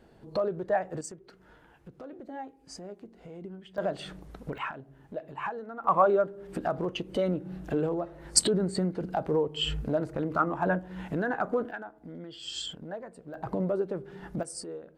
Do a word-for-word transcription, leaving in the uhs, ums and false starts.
الطالب بتاعي الريسبتور، الطالب بتاعي ساكت هادي ما بيشتغلش. والحل لا، الحل ان انا اغير في الابروتش الثاني اللي هو ستودنت سنترد ابروتش اللي انا اتكلمت عنه حالا، ان انا اكون انا مش نيجاتيف، لا اكون بوزيتيف، بس